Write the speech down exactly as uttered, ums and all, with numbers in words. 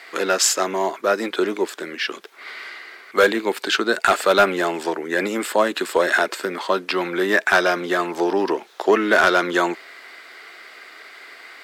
و الی السماء بعد اینطوری گفته میشد، ولی گفته شده افلم ینظروا، یعنی این فای که فای عطفه میخواد جمله الم ینظروا رو، کل الم ینظروا